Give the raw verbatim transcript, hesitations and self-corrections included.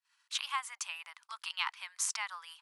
She hesitated, looking at him steadily.